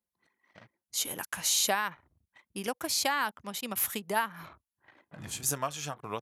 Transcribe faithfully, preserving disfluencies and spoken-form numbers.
שאלה קשה. היא לא קשה, כמו שהיא מפחידה. אני חושב שזה משהו שאנחנו לא